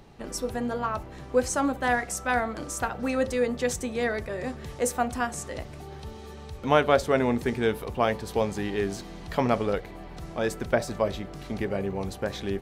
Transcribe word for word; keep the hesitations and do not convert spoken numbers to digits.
within the lab with some of their experiments that we were doing just a year ago is fantastic. My advice to anyone thinking of applying to Swansea is come and have a look. It's the best advice you can give anyone, especially